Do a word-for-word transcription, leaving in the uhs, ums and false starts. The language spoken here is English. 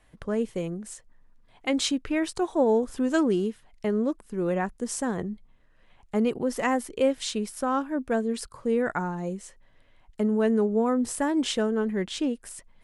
playthings. And she pierced a hole through the leaf and looked through it at the sun, and it was as if she saw her brother's clear eyes, and when the warm sun shone on her cheeks,